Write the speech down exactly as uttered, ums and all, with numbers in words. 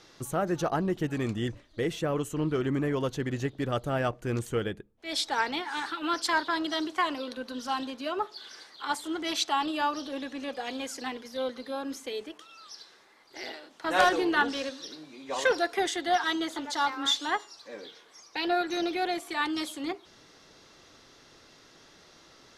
Sadece anne kedinin değil, beş yavrusunun da ölümüne yol açabilecek bir hata yaptığını söyledi. Beş tane ama çarpan giden bir tane öldürdüm zannediyor ama aslında beş tane yavru da ölebilirdi. Annesini hani bizi öldü görmüşseydik. Ee, pazar Nerede günden beri yavru? Şurada köşede annesini çarpmışlar. Evet. Ben öldüğünü göresi annesinin.